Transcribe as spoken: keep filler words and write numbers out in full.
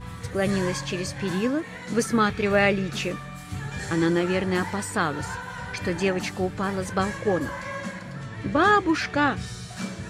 Склонилась через перила, высматривая Аличи. Она, наверное, опасалась, что девочка упала с балкона. «Бабушка!»